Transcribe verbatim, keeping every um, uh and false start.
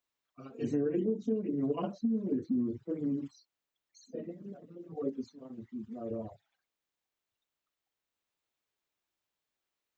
Uh, if you're able to, and you want to, if you're putting stand, I don't know why this one is right off.